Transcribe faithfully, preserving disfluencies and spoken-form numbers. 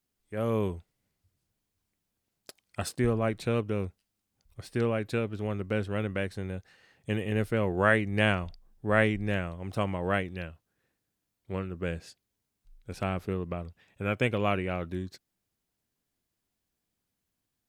Yo, I still like Chubb though. I still like Chubb as one of the best running backs in the in the N F L right now. Right now. I'm talking about right now. One of the best. That's how I feel about him. And I think a lot of y'all do.